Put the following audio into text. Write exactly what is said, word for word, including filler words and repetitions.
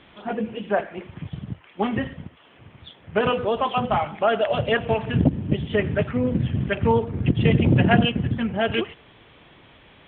What happens exactly? When this barrel goes up and down by the air forces, it checks the crew, the crew is checking the hydraulic system, hydraulic